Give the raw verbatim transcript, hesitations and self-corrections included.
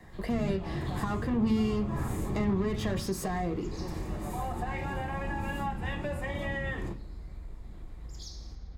Okay, how can we enrich our society?